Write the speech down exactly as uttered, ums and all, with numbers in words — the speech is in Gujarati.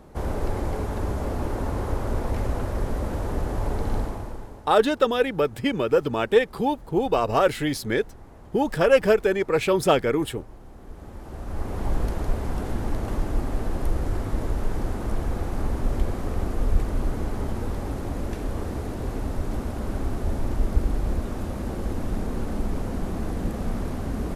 આજે તમારી બધી મદદ માટે ખૂબ ખૂબ આભાર, શ્રી સ્મિથ. હું ખરેખર તેની પ્રશંસા કરું છું!